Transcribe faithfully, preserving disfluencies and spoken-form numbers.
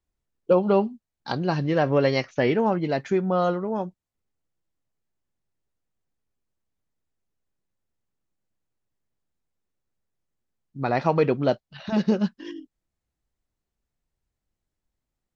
Đúng đúng, ảnh là hình như là vừa là nhạc sĩ đúng không, vừa là streamer luôn đúng không? Mà lại không bị đụng lịch.